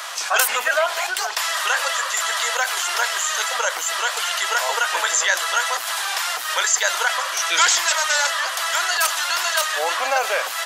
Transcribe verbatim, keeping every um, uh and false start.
Bırakma bırakma. Bırakma Türkiye'yi. Türkiye'yi bırakmıyorsun. Bırakmıyorsun. Sakın bırakmıyorsun. Bırakma Türkiye'yi. Bırakma bırakma. Malisi geldi. Bırakma. Malisi geldi. Bırakma. Dön şimdi hemen Necati'ye. Dön Necati'ye. Dön Necati'ye. Orkun nerede?